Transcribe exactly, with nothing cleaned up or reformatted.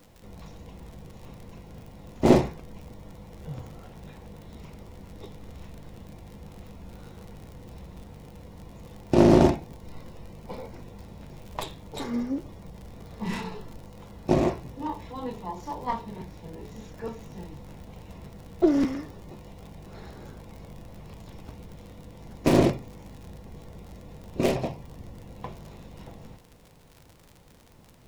Not funny, Paul. Stop laughing at me. It's disgusting.